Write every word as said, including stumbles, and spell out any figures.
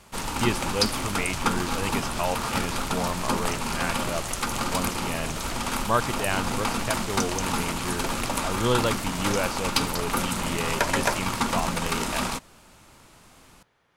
He has lived for majors. I think his health and his form are ready to match up once again. Mark it down. Brooks Koepka will win a major. I really like the U S Open or the P B A. He just seems to dominate.